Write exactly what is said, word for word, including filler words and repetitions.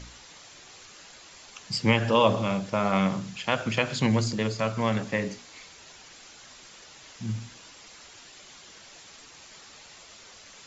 سمعت اه بتاع، مش عارف مش عارف اسم الممثل ايه، بس عارف ان هو انا فادي.